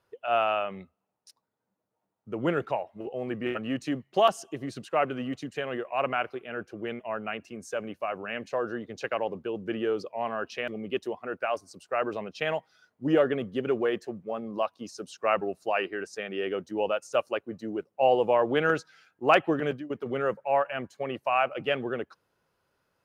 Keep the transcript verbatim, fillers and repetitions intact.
um, the winner call will only be on YouTube. Plus, if you subscribe to the YouTube channel, you're automatically entered to win our nineteen seventy-five Ram Charger. You can check out all the build videos on our channel. When we get to one hundred thousand subscribers on the channel, we are going to give it away to one lucky subscriber. We'll fly you here to San Diego, do all that stuff like we do with all of our winners, like we're going to do with the winner of R M twenty-five. Again, we're going to